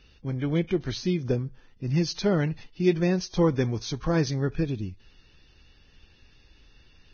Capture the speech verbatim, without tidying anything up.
When De Winter perceived them, in his turn he advanced toward them with surprising rapidity.